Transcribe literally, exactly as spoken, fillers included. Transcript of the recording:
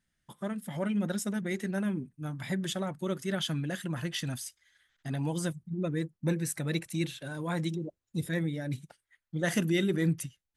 مؤخرا في حوار المدرسه ده بقيت ان انا ما بحبش العب كوره كتير عشان من الاخر ما احرجش نفسي. يعني مؤاخذه في الكلمه، بقيت بلبس كباري كتير، آه، واحد يجي يوقفني، فاهم يعني؟ من الاخر بيقل بقيمتي.